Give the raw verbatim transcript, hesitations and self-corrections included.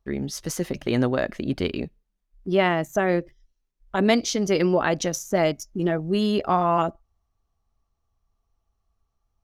rooms specifically in the work that you do? Yeah, so I mentioned it in what I just said. You know, we are